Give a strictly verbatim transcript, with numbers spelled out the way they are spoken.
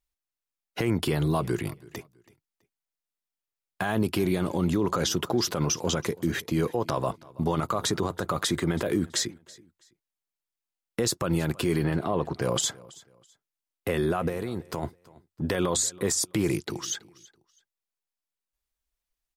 Henkien labyrintti. Äänikirjan on julkaissut kustannusosakeyhtiö Otava vuonna kaksituhattakaksikymmentäyksi. Espanjankielinen alkuteos El laberinto de los espíritus.